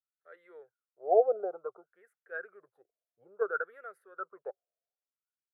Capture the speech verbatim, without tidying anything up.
ஐயோ, ஓவன்ல இருந்த குக்கீஸ் கருகிடுச்சு. இந்த தடவையும் நான் சொதப்பிட்டேன்.